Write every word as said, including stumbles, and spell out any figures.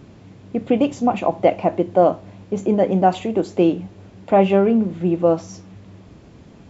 He predicts much of that capital is in the industry to stay, pressuring rivals.